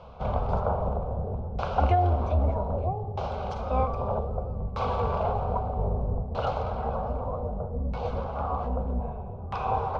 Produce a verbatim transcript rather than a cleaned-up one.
I'm going to take this off, okay? Yeah, okay.